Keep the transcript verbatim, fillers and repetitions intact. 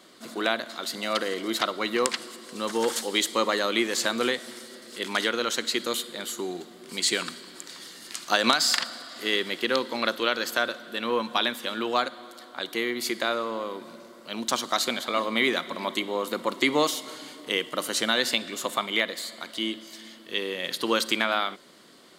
particular al señor eh, Luis Argüello, nuevo obispo de Valladolid, deseándole el mayor de los éxitos en su misión. Además, eh, me quiero congratular de estar de nuevo en Palencia, un lugar al que he visitado en muchas ocasiones a lo largo de mi vida, por motivos deportivos, eh, profesionales e incluso familiares. Aquí eh, estuvo destinada